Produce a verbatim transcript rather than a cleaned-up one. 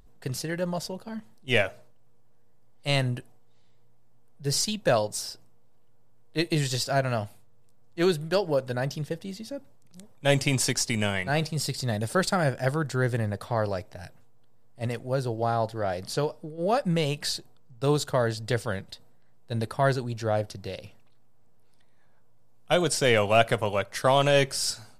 considered a muscle car? Yeah. And the seatbelts, it, it was just, I don't know. It was built, what, the nineteen fifties, you said? nineteen sixty-nine. nineteen sixty-nine. The first time I've ever driven in a car like that. And it was a wild ride. So what makes those cars different than the cars that we drive today? I would say a lack of electronics,